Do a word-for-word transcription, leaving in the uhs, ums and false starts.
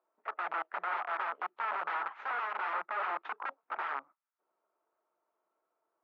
Kepada kedua orang itu adalah seorang yang cukup terang.